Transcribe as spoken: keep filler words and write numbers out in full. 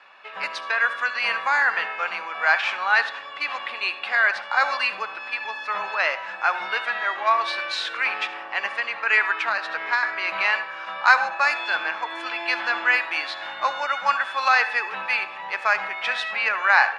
It's better for the environment, Bunny would rationalize. People can eat carrots. I will eat what the people throw away. I will live in their walls and screech, and if anybody ever tries to pat me again, I will bite them and hopefully give them rabies. Oh, what a wonderful life it would be if I could just be a rat.